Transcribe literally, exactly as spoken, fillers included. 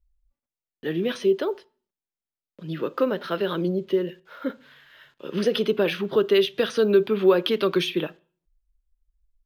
La lumière s'est éteinte? On y voit comme à travers un Minitel. Vous inquiétez pas, je vous protège, personne ne peut vous hacker tant que je suis là.